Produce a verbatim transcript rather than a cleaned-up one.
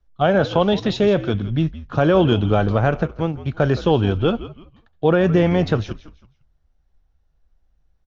Aynen, sonra işte şey yapıyordu. Bir kale oluyordu galiba. Her takımın bir kalesi oluyordu. Oraya değmeye çalışıyordu.